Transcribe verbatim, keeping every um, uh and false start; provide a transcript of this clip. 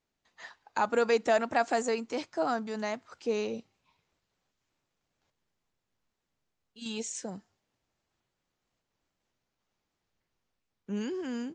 Aproveitando para fazer o intercâmbio, né? Porque isso. Uhum.